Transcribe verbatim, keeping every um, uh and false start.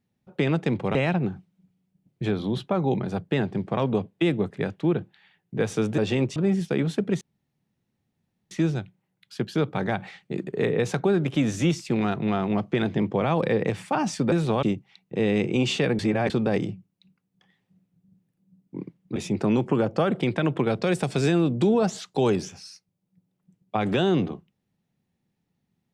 A pena temporal eterna. Jesus pagou, mas a pena temporal do apego à criatura, dessas agentes, isso aí você precisa, você precisa pagar. Essa coisa de que existe uma, uma, uma pena temporal é, é fácil da que é, enxergar isso daí. Então, no purgatório, quem está no purgatório está fazendo duas coisas. Pagando